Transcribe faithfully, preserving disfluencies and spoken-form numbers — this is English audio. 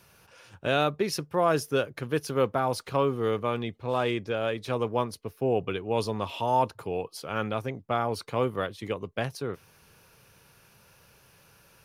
Uh, I'd be surprised that Kvitova and Bauskova have only played uh, each other once before, but it was on the hard courts, and I think Bauskova actually got the better of